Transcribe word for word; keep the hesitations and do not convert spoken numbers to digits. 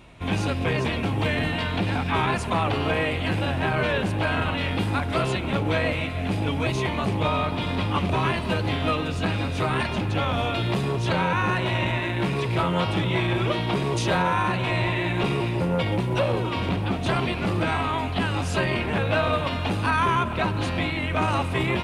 Disappears in the wind, her eyes far away, and the hair is burning, are crossing her way, the way she must walk. I'm buying thirty roses and I'm trying to talk, trying to come up to you, trying. Ooh, I'm jumping around and I'm saying hello. I've got the speed, but I feel